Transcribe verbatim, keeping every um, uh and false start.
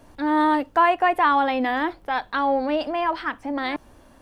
อ่าก้อยก้อยจะเอาอะไรนะจะเอาไม่ไม่เอาผักใช่ไหม